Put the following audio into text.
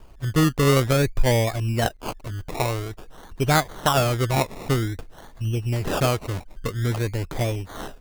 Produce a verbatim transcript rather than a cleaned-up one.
Indeed they were very poor and wretched and cold, without fire, without food, and with no shelter but miserable caves.